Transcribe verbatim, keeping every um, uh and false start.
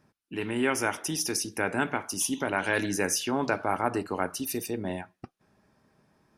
Les meilleurs artistes citadins participent à la réalisation d'apparats décoratifs éphémères.